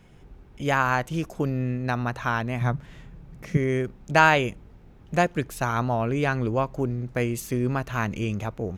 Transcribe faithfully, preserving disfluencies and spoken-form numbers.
ยาที่คุณนำมาทานเนี่ยครับคือได้ได้ปรึกษาหมอหรือยังหรือว่าคุณไปซื้อมาทานเองครับผม